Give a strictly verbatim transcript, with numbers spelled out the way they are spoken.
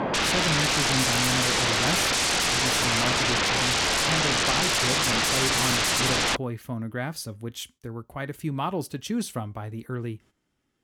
seven inches in diameter or less. This is marketed to be handled by kids and played on little toy phonographs, of which there were quite a few models to choose from by the early